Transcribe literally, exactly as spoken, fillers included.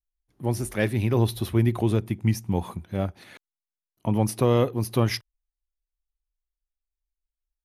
wenn du jetzt drei, vier Händel hast, das wollen die großartig Mist machen. Ja. Und wenn du da, wenn's da